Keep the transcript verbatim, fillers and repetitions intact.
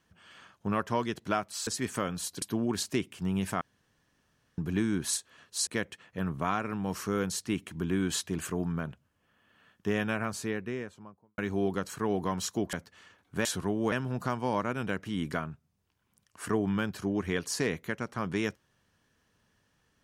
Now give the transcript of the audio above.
Hon har tagit plats vid fönstret, stor stickning i färgen. Blus, säkert en varm och skön stickblus till frommen. Det är när han ser det som han kommer ihåg att fråga om skogset. Vem hon kan vara, den där pigan. Frommen tror helt säkert att han vet